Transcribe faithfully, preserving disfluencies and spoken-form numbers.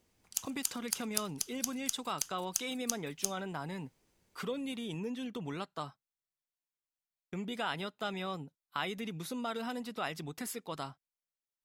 컴퓨터를 켜면 일 분 일 초가 아까워 게임에만 열중하는 나는 그런 일이 있는 줄도 몰랐다. 은비가 아니었다면 아이들이 무슨 말을 하는지도 알지 못했을 거다.